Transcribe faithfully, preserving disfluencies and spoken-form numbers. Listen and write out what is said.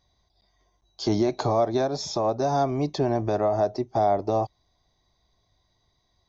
که یک کارگر ساده هم میتونه به راحتی پرداخت